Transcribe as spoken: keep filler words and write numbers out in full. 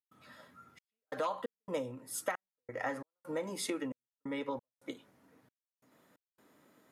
She adopted the name Stanford as one of many pseudonyms for Mabel Busby.